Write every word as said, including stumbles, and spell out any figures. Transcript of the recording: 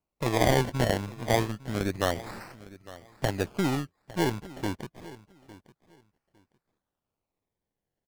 A wise man always made advice, and the fool won't take it.